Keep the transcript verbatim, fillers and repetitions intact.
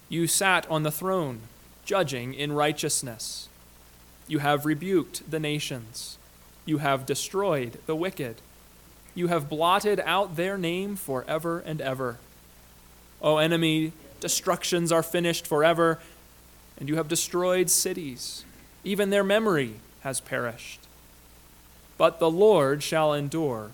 You sat on the throne, judging in righteousness. You have rebuked the nations. You have destroyed the wicked. You have blotted out their name forever and ever. O enemy, destructions are finished forever, and you have destroyed cities. Even their memory has perished. But the Lord shall endure